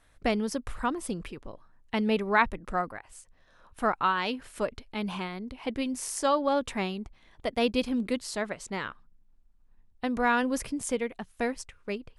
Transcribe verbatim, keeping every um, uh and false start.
Ben was a promising pupil and made rapid progress, for eye, foot, and hand had been so well trained that they did him good service now. And Brown was considered a first-rate